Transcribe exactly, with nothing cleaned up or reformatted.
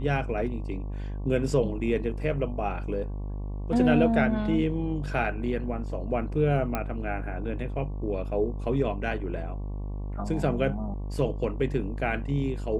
ยากไร้จริงๆเงินส่งเรียนยังแทบลำบากเลยเพราะฉะนั้นแล้วการที่ขาดเรียนวันสองวันเพื่อมาทำงานหาเงินให้ครอบครัวเขาเขายอมได้อยู่แล้วซึ่งสำคัญส่งผลไปถึงการที่เขา